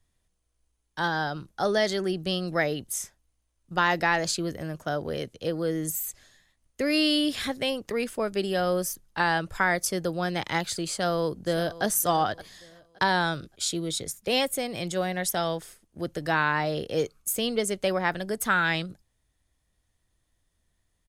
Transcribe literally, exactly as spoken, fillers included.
um, allegedly being raped by a guy that she was in the club with. It was three, I think, three, four videos um, prior to the one that actually showed the assault. Um, she was just dancing, enjoying herself with the guy. It seemed as if they were having a good time.